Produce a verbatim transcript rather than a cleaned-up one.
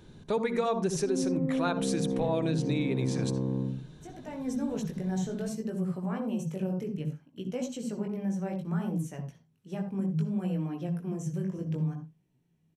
Toby Gobb, the citizen, claps his paw on his knee and he says, це питання знову ж таки нашого досвіду виховання і стереотипів. І те, що сьогодні називають майндсет. Як ми думаємо, як ми звикли думати.